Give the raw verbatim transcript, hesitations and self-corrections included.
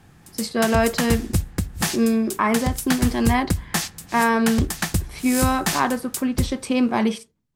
sich da Leute mh, einsetzen im Internet ähm, für gerade so politische Themen, weil ich